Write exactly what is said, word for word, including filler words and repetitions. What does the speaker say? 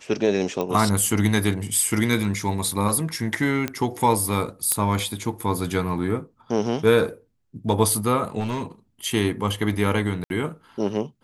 Sürgün edilmiş olması. Aynen sürgün edilmiş, sürgün edilmiş olması lazım. Çünkü çok fazla savaşta çok fazla can alıyor. Hı hı. Ve babası da onu şey başka bir diyara gönderiyor. Hı hı.